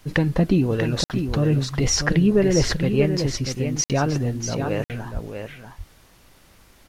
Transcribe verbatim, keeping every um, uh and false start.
Il tentativo dello scrittore di descrivere l'esperienza esistenziale della guerra.